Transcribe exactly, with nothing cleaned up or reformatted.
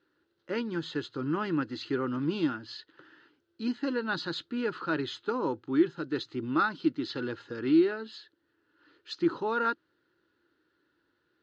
Ένιωσε στο νόημα της χειρονομίας. Ήθελε να σας πει ευχαριστώ που ήρθατε στη μάχη της ελευθερίας, στη χώρα